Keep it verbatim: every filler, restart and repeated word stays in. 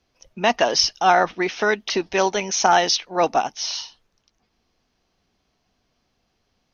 Mechas are referred to building-sized robots.